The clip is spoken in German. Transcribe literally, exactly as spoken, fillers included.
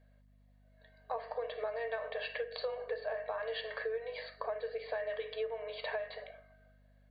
Aufgrund mangelnder Unterstützung des albanischen Königs konnte sich seine Regierung nicht halten.